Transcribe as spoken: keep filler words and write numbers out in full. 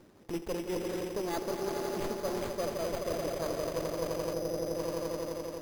click करेंगे तो यहाँ पर इशू का